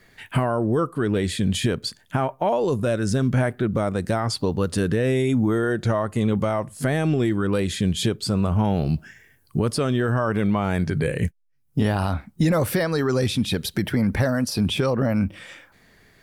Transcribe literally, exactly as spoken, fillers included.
how our work relationships, how all of that is impacted by the gospel. But today we're talking about family relationships in the home. What's on your heart and mind today? Yeah. You know, family relationships between parents and children